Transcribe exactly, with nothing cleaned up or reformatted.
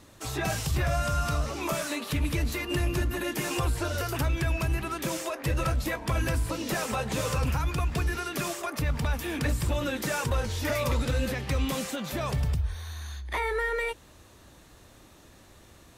멀리 희미해지는 그들의 뒷모습 단 한 명만이라도 좋아 뒤돌아 제발 내 손 잡아줘 단 한 번뿐이라도 좋아 제발 내 손을 잡아줘 hey, 누구든 잠깐 멈춰줘